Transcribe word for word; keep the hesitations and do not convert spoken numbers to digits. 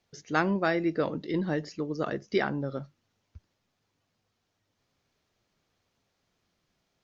ist langweiliger und inhaltsloser als die andere.